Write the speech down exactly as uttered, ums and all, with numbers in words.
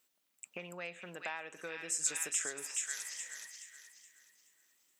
getting away from the bad or the good. This is just the truth.